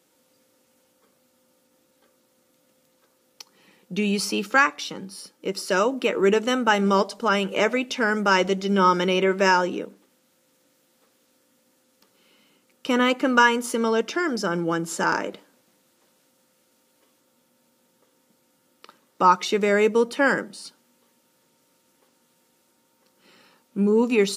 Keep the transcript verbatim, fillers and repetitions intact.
Do you see fractions? If so, get rid of them by multiplying every term by the denominator value. Can I combine similar terms on one side? Box your variable terms. Move your